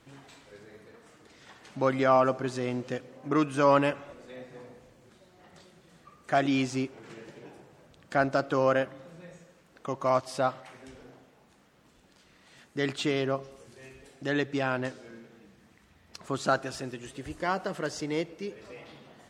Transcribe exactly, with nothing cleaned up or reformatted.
Presente. Bogliolo presente. Bruzzone. Presente. Calisi. Presente. Cantatore. Presente. Cocozza. Presente. Del Cielo. Presente. Delle Piane. Presente. Fossati assente giustificata. Frassinetti. Presente.